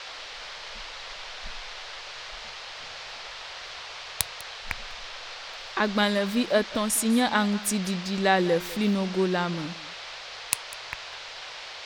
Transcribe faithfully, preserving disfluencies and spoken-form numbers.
Agbalẽvi etɔ̃ si nye aŋutiɖiɖi la le fli nogo la me.